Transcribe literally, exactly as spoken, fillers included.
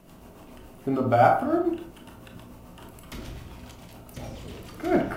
In the bathroom? Good